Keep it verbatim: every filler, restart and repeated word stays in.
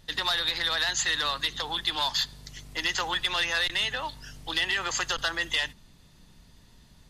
el tema de lo que es el balance de, los, de estos últimos, en estos últimos días de enero, un enero que fue totalmente